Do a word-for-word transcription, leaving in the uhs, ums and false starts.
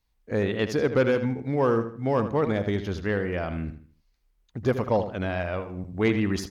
It's, it's but it, more more importantly, I think it's just very um, difficult and a weighty response.